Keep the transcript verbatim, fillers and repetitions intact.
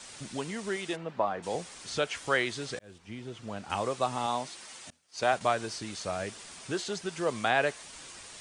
when you read in the Bible such phrases as Jesus went out of the house, sat by the seaside, this is the dramatic